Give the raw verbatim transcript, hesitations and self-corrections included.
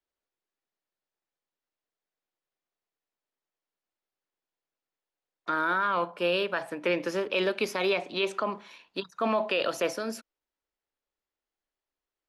Ah, ok, bastante bien. Entonces es lo que usarías. Y es como, y es como que, o sea, es un